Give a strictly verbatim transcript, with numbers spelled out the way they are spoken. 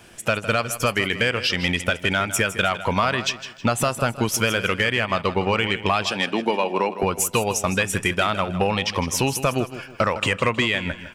Ministar zdravstva Vili Beroš i ministar financija Zdravko Marić na sastanku s veledrogerijama dogovorili plaćanje dugova u roku od sto osamdeset dana u bolničkom sustavu, rok je probijen.